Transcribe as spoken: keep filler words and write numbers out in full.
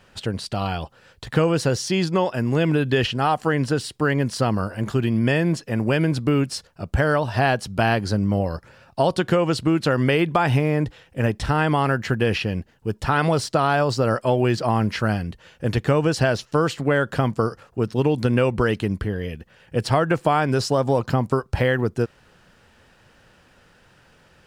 Western style. Tecovas has seasonal and limited edition offerings this spring and summer, including men's and women's boots, apparel, hats, bags, and more. All Tecovas boots are made by hand in a time-honored tradition with timeless styles that are always on trend. And Tecovas has first wear comfort with little to no break-in period. It's hard to find this level of comfort paired with this